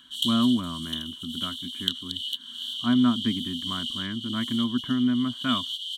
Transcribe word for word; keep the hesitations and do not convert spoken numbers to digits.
Well, well, ma'am, said the doctor cheerfully. I am not bigoted to my plans, and I can overturn them myself.